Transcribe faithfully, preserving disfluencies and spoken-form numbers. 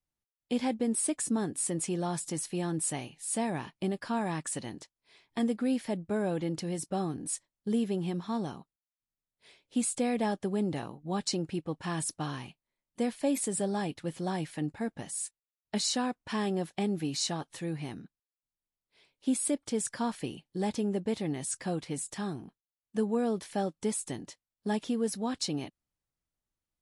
It had been six months since he lost his fiancée, Sarah, in a car accident, and the grief had burrowed into his bones, leaving him hollow. He stared out the window, watching people pass by, their faces alight with life and purpose. A sharp pang of envy shot through him. He sipped his coffee, letting the bitterness coat his tongue. The world felt distant, like he was watching it